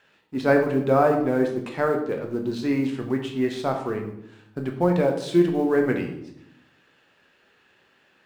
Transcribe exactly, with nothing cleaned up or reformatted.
He's able to diagnose the character of the disease from which he is suffering and to point out suitable remedies.